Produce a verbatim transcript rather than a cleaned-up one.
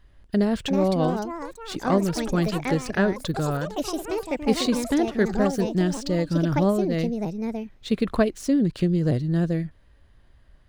And after, and after all, all, she almost pointed, pointed this out, out to God. If she spent her present, if she spent her present nest egg on a holiday, she could quite soon accumulate another.